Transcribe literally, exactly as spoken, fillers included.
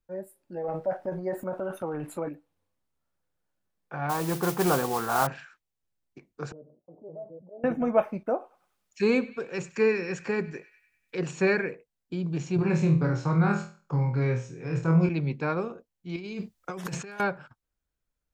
Entonces, levantaste diez metros sobre el suelo. Ah, yo creo que la de volar. O sea, ¿es muy bajito? sí, es que, es que el ser invisible sin personas como que es- está muy limitado y aunque sea